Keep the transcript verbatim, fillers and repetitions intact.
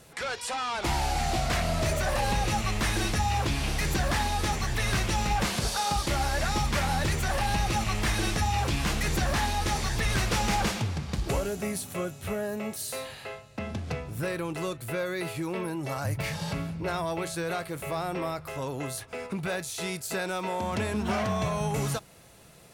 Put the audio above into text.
Good time. It's a hell of a feeling, though. It's a hell of a feeling, though. Alright, alright. It's a hell of a feeling, though. It's a hell of a feeling, though. What are these footprints? They don't look very human-like. Now I wish that I could find my clothes, bed sheets, and a morning rose.